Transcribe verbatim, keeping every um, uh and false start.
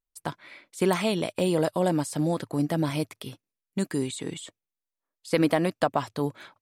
sillä heille ei ole olemassa muuta kuin tämä hetki, nykyisyys. Se, mitä nyt tapahtuu,